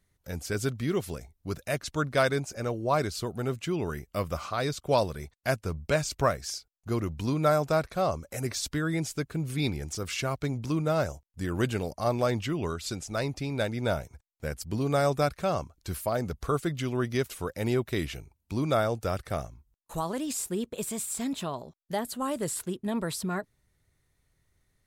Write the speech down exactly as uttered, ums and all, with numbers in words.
and says it beautifully with expert guidance and a wide assortment of jewelry of the highest quality at the best price. Go to Blue Nile dot com and experience the convenience of shopping Blue Nile, the original online jeweler since nineteen ninety-nine. That's Blue Nile dot com to find the perfect jewelry gift for any occasion. Blue Nile dot com. Quality sleep is essential. That's why the Sleep Number Smart